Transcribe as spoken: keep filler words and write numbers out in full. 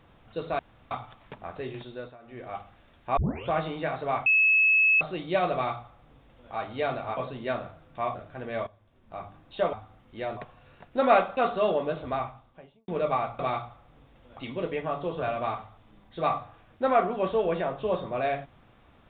这三啊啊，这就是这三句啊。好，刷新一下是吧？是一样的吧？啊，一样的啊，是一样的。好，看到没有？啊，效果一样的。那么这时候我们什么很辛苦的把对吧？顶部的边框做出来了吧？是吧？那么如果说我想做什么嘞？